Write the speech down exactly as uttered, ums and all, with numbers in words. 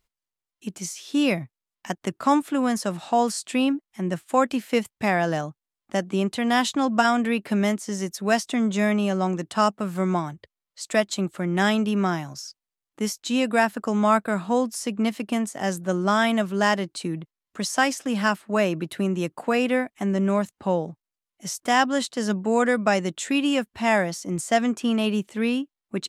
It is here, at the confluence of Hall Stream and the forty-fifth parallel, that the international boundary commences its western journey along the top of Vermont, stretching for ninety miles. This geographical marker holds significance as the line of latitude precisely halfway between the equator and the North Pole. Established as a border by the Treaty of Paris in seventeen eighty-three, which